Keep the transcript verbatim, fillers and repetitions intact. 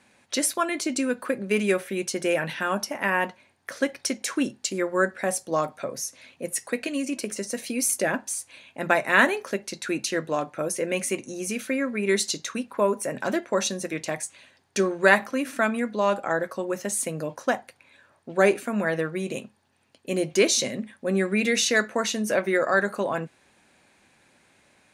Just wanted to do a quick video for you today on how to add click to tweet to your WordPress blog posts. It's quick and easy, takes just a few steps, and by adding click to tweet to your blog post, it makes it easy for your readers to tweet quotes and other portions of your text directly from your blog article with a single click, right from where they're reading. In addition, when your readers share portions of your article on